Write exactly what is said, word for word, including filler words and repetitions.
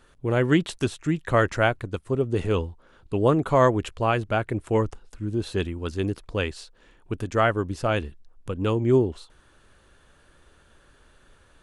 When I reached the streetcar track at the foot of the hill, the one car which plies back and forth through the city was in its place, with the driver beside it, but no mules.